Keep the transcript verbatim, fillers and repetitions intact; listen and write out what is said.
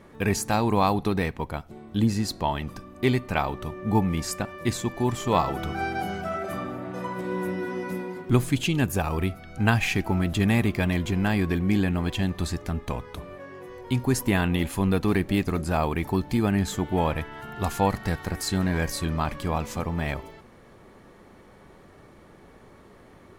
Restauro auto d'epoca, Leasys Point, elettrauto, gommista e soccorso auto. L'Officina Zauri nasce come generica nel gennaio del millenovecentosettantotto. In questi anni il fondatore Pietro Zauri coltiva nel suo cuore la forte attrazione verso il marchio Alfa Romeo.